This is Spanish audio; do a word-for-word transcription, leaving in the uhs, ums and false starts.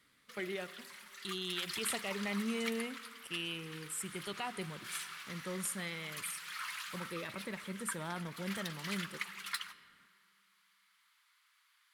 y empieza a caer una nieve que si te toca te morís. Entonces, como que aparte la gente se va dando cuenta en el momento.